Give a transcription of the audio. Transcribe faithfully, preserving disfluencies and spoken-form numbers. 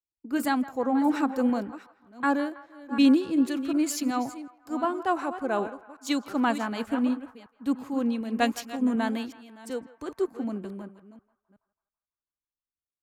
गोजाम खरंआव हाबदोंमोन आरो बेनि इन्जुरफोरनि सिङाव गोबां दावहाफोराव जिउ खोमाजानायफोरनि दुखुनि मोन्दांथिखौ नुनानै जोबोद दुखु मोनदोंमोन।